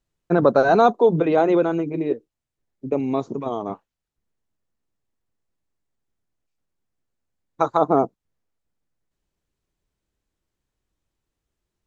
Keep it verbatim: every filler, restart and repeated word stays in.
मैंने बताया ना आपको बिरयानी बनाने के लिए, एकदम मस्त बनाना। हाँ हाँ हाँ।